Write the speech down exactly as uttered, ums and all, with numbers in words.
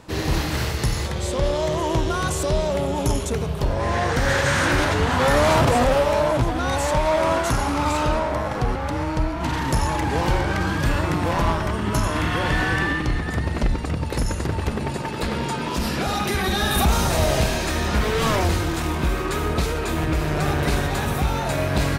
Sold my soul to the chorus. Sold my soul to the melody. I'm gone, I'm gone, I'm gone. Don't give me that fire.